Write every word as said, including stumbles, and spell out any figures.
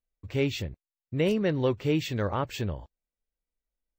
location. Name and location are optional.